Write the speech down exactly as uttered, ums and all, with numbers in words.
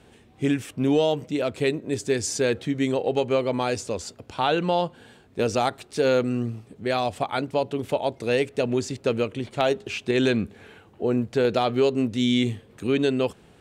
hilft nur die Erkenntnis des äh, Tübinger Oberbürgermeisters Palmer, der sagt, ähm, wer Verantwortung vor Ort trägt, der muss sich der Wirklichkeit stellen. Und äh, da würden die Grünen noch